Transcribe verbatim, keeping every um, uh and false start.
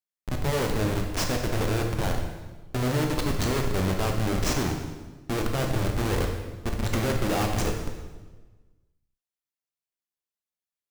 Four of them stepped into the aircraft, and were able to observe them without being seen. We looked back in the door, which was directly opposite.